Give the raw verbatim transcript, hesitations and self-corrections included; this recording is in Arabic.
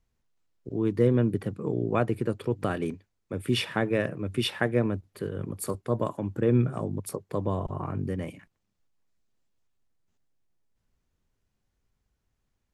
ودايما بتبقى، وبعد كده ترد علينا. مفيش حاجة مفيش حاجة مت... متسطبة اون بريم او متسطبة عندنا يعني.